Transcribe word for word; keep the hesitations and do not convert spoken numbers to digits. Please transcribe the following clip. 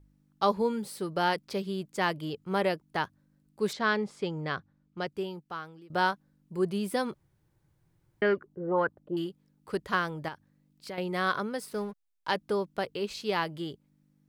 ꯑꯍꯨꯝ ꯁꯨꯕ ꯆꯍꯤꯆꯥꯒꯤ ꯃꯔꯛꯇ ꯀꯨꯁꯥꯟꯁꯤꯡꯅ ꯃꯇꯦꯡ ꯄꯥꯡꯂꯤꯕ ꯕꯨꯗꯙꯤꯖꯝ ꯁꯤꯜꯛ ꯔꯣꯗꯀꯤ ꯈꯨꯠꯊꯥꯡꯗ ꯆꯥꯏꯅꯥ ꯑꯃꯁꯨꯡ ꯑꯇꯣꯞꯄ ꯑꯦꯁꯤꯌꯥꯒꯤ